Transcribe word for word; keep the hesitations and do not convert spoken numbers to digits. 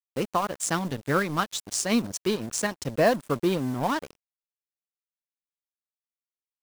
They thought it sounded very much the same as being sent to bed for being naughty.